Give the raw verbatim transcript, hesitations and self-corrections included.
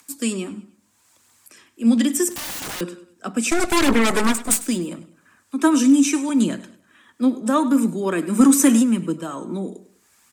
пустыне. И мудрецы спрашивают, а почему Тора была дана в пустыне? Ну там же ничего нет. Ну дал бы в городе, в Иерусалиме бы дал. Ну